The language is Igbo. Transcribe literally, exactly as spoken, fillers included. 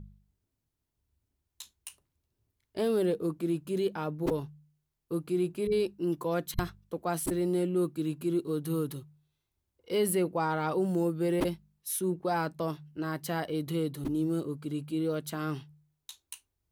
E nwere okirikiri abụọ, okirikiri nke ọcha tụkwasịrị n'elu okirikiri odo odo. Eze kwara ụmụ obere square atọ na-acha edo edo n'ime okirikiri ọcha ahụ.